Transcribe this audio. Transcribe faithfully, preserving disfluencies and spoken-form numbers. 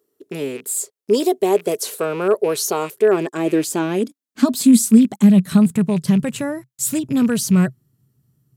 Beds. Need a bed that's firmer or softer on either side? Helps you sleep at a comfortable temperature? Sleep Number Smart